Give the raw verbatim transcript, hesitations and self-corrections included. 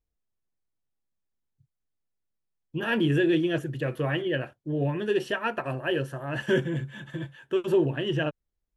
那你这个应该是比较专业了，我们这个瞎打哪有啥，都是玩一下。